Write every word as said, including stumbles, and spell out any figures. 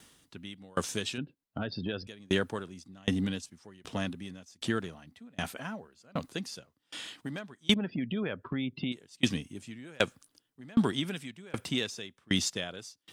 to be more efficient, I suggest getting to the airport at least ninety minutes before you plan to be in that security line. Two and a half hours? I don't think so. Remember, even if you do have pre-T, excuse me, if you do have, remember, even if you do have T S A pre-status,